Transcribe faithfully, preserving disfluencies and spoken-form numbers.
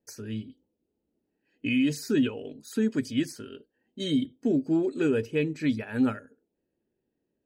此矣。于四勇虽不及此，亦不孤乐天之言耳。